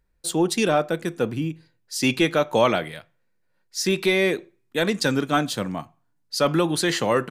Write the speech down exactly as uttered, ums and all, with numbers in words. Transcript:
सोच ही रहा था कि तभी सीके का कॉल आ गया। सीके यानी चंद्रकांत शर्मा, सब लोग उसे शॉर्ट